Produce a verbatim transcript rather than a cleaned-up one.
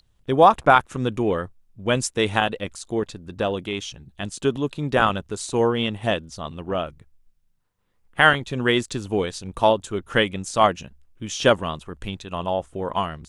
They walked back from the door, whence they had escorted the delegation, and stood looking down at the saurian heads on the rug. Harrington raised his voice and called to a Kragan sergeant, whose chevrons were painted on all four arms,